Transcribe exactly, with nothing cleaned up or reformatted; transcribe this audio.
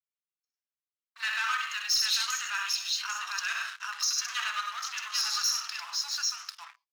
La parole est à Monsieur Gérard Devarie, rapporteur, pour soutenir l'amendement numéro cent soixante-trois.